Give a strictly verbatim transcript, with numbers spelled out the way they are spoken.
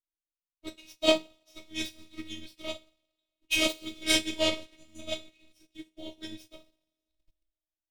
Пакистан совместно с другими странами участвует в ряде важных международных инициатив по Афганистану.